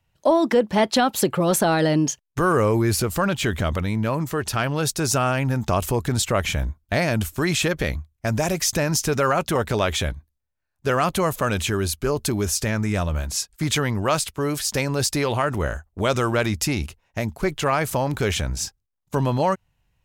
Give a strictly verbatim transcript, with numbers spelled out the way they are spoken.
All good pet shops across Ireland. Burrow is a furniture company known for timeless design and thoughtful construction, and free shipping, and that extends to their outdoor collection. Their outdoor furniture is built to withstand the elements, featuring rust-proof stainless steel hardware, weather-ready teak, and quick-dry foam cushions. For Memorial